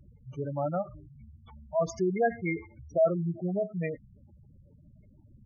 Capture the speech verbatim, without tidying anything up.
जुर्माना। ऑस्ट्रेलिया के दारुल हुकूमत में